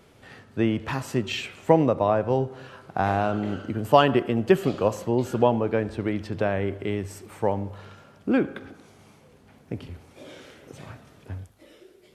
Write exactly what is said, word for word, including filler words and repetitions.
The passage from the Bible, um, you can find it in different Gospels. The one we're going to read today is from Luke. Thank you.